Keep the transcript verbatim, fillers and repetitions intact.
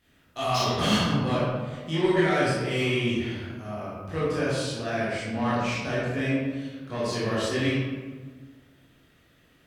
Um, but he organized a uh, protest slash march type thing called Save Our City.